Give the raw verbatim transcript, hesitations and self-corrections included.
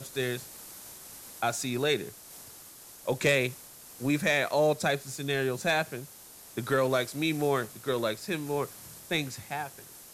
upstairs. I'll see you later. Okay, we've had all types of scenarios happen. The girl likes me more. The girl likes him more. Things happen.